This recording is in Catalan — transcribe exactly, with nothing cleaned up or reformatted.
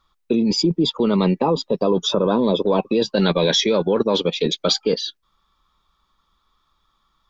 Principis fonamentals que cal observar en les guàrdies de navegació a bord dels vaixells pesquers.